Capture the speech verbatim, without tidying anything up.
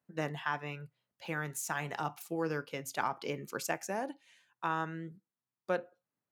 than having parents sign up for their kids to opt in for sex ed. Um, but